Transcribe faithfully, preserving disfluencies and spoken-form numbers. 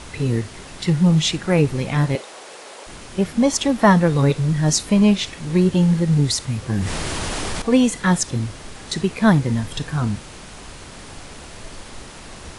appeared, to whom she gravely added, "If Mister van der Luyden has finished reading the newspaper, please ask him to be kind enough to come."